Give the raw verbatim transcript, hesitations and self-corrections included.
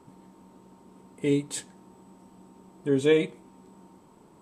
eight. There's eight.